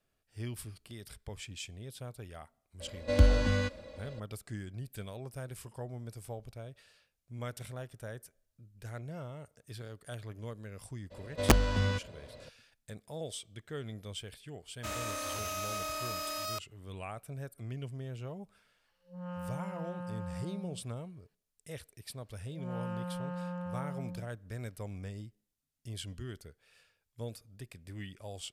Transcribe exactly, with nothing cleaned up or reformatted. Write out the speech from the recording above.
heel verkeerd gepositioneerd zaten. Ja, misschien. Hè, maar dat kun je niet ten alle tijde voorkomen met een valpartij. Maar tegelijkertijd, daarna is er ook eigenlijk nooit meer een goede correctie geweest. En als de koning dan zegt, joh, Sam Bennett is onze man op punt, dus we laten het min of meer zo. Waarom in hemelsnaam, echt, ik snap er helemaal niks van, waarom draait Bennett dan mee in zijn beurten? Want dikke doei als